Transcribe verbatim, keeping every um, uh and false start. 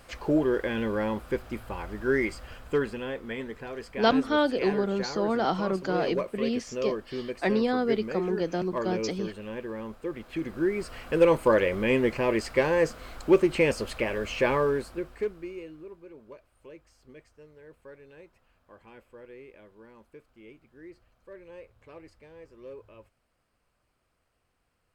Colder and around fifty-five degrees. Thursday night, mainly cloudy skies. Lamhag umurun sola aharuga ibriske ania veri kamunge daluga chahi. Thursday night around thirty-two degrees, and then on Friday, mainly cloudy skies with a chance of scattered showers. There could be a little bit of wet flakes mixed in there Friday night. Our high Friday around fifty-eight degrees. Friday night, cloudy skies, a low of